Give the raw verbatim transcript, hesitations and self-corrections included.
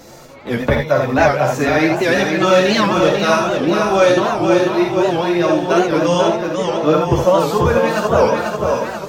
Espectacular, hace veinte años que no veníamos, pero está muy bueno, muy rico, muy abundante, todo, todo, lo hemos pasado súper bien hasta ahora.